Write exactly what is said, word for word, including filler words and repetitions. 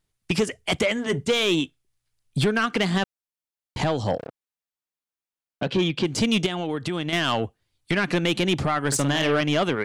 Because at the end of the day, you're not going to have a hellhole. Okay, you continue down what we're doing now, you're not going to make any progress on that or any other